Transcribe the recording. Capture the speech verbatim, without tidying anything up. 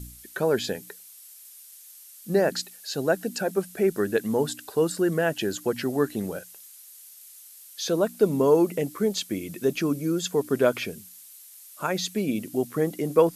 ColorSync. Next, select the type of paper that most closely matches what you're working with. Select the mode and print speed that you'll use for production. High speed will print in both